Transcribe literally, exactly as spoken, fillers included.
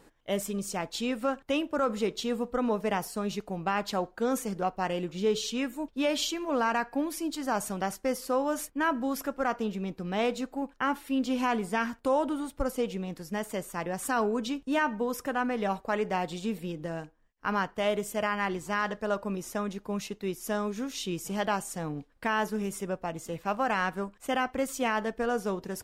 Essa iniciativa tem por objetivo promover ações de combate ao câncer do aparelho digestivo e estimular a conscientização das pessoas na busca por atendimento médico, a fim de realizar todos os procedimentos necessários à saúde e à busca da melhor qualidade de vida. A matéria será analisada pela Comissão de Constituição, Justiça e Redação. Caso receba parecer favorável, será apreciada pelas outras